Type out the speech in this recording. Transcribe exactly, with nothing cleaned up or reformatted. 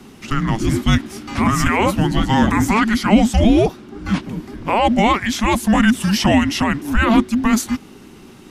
Steht noch. Suspekt. Das ja, muss man so sagen. Das sage ich auch so. Aber ich lasse mal die Zuschauer entscheiden. Wer hat die besten